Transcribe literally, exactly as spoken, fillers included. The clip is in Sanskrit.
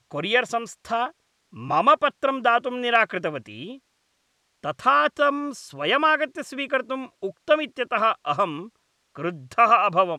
कोरियर्संस्था मम पत्रं दातुं निराकृतवती, तथा तं स्वयमागत्य स्वीकर्तुम् उक्तमित्यतः अहं क्रुद्धः अभवम्।